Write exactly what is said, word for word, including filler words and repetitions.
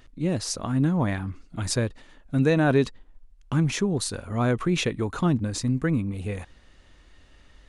"Yes, I know I am," I said, and then added, "I'm sure, sir, I appreciate your kindness in bringing me here."